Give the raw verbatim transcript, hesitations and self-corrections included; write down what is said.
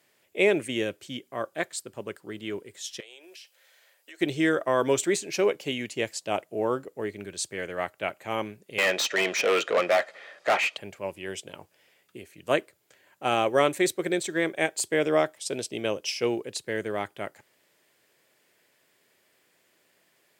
and via P R X, the Public Radio Exchange. You can hear our most recent show at K U T X dot org, or you can go to spare the rock dot com and stream shows going back, gosh, ten, twelve years now, if you'd like. Uh, we're on Facebook and Instagram at Spare the Rock. Send us an email at show at spare the rock dot com.